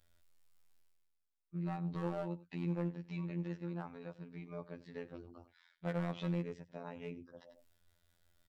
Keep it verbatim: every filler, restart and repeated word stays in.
दो तीन घंटे तीन घंटे से भी ना मिला फिर भी मैं कंसिडर कर लूंगा, बट मैं ऑप्शन नहीं दे सकता ना, यही दिक्कत है।